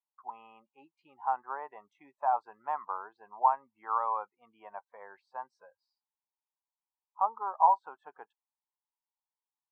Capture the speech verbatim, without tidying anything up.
between eighteen hundred and two thousand members in one Bureau of Indian Affairs census. Hunger also took a